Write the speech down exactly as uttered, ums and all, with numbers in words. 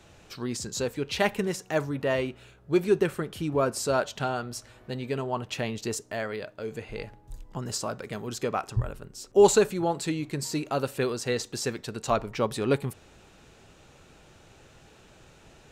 recent. So if you're checking this every day with your different keyword search terms, then you're going to want to change this area over here on this side. But again, we'll just go back to relevance. Also, if you want to, you can see other filters here specific to the type of jobs you're looking for.